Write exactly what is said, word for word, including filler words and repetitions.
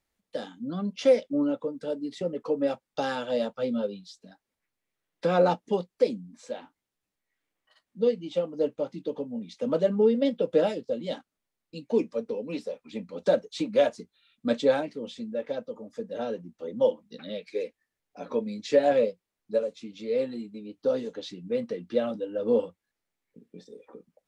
Non c'è una contraddizione come appare a prima vista tra la potenza, noi diciamo del Partito Comunista, ma del movimento operaio italiano, in cui il Partito Comunista è così importante, sì grazie, ma c'era anche un sindacato confederale di prim'ordine eh, che a cominciare dalla C G I L di Di Vittorio che si inventa il piano del lavoro,